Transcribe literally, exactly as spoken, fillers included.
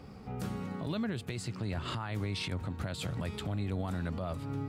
A limiter is basically a high ratio compressor, like twenty to one and above.